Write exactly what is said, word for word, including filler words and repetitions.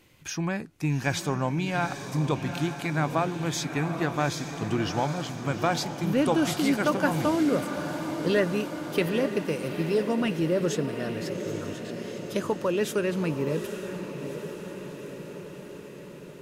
την γαστρονομία την τοπική και να βάλουμε σε καινούργια βάση τον τουρισμό μας με βάση την Δεν τοπική γαστρονομία. Δεν το συζητώ καθόλου αυτό. Δηλαδή, και βλέπετε, επειδή εγώ μαγειρεύω σε μεγάλες εκδηλώσεις και έχω πολλές φορές μαγειρέψει